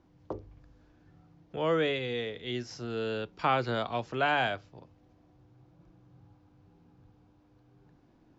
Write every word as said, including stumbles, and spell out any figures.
Worry is part of life.